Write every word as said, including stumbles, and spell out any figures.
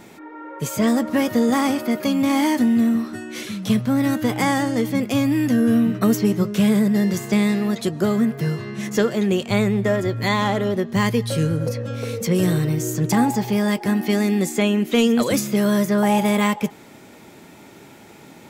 They celebrate the life that they never knew. Can't point out the elephant in the room. Most people can't understand what you're going through. So in the end, does it matter the path you choose? To be honest, sometimes I feel like I'm feeling the same thing. I wish there was a way that I could